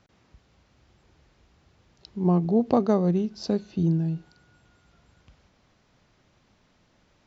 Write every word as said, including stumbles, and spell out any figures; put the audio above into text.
могу поговорить с афиной